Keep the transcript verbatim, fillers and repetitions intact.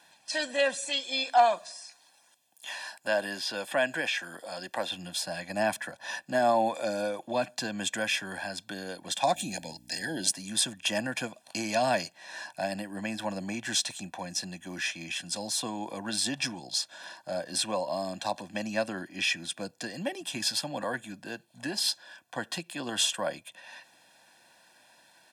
to their C E Os. That is uh, Fran Drescher, uh, the president of SAG-AFTRA. Now, uh, what uh, Miz Drescher has been, was talking about there is the use of generative A I, uh, and it remains one of the major sticking points in negotiations. Also, uh, residuals uh, as well, on top of many other issues. But uh, in many cases, some would argue that this particular strike